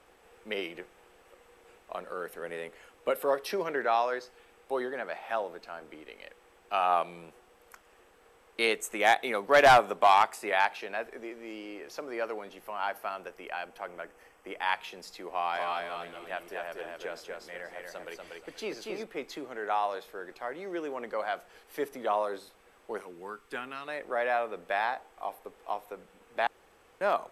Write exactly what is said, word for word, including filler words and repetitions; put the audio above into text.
made on Earth or anything. But for two hundred dollars, boy, you're gonna have a hell of a time beating it. Um, it's the, you know, right out of the box, the action. The, the some of the other ones you find, I found that the I'm talking about the action's too high on. You have to have an adjustment made or have somebody. But Jesus, when you pay two hundred dollars for a guitar, do you really want to go have fifty dollars worth of work done on it right out of the bat, off the off the bat? No.